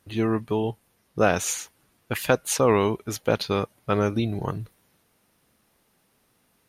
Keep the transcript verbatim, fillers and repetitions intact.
durable less. A fat sorrow is better than a lean one.